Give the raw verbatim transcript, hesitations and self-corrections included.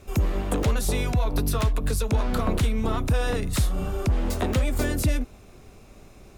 Don't wanna see you walk the talk because I walk can't keep my pace. And all your friends here